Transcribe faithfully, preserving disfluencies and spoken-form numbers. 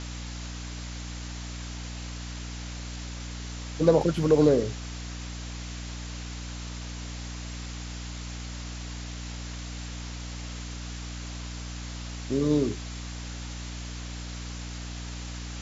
كل ما اخش في الاغنيه. امم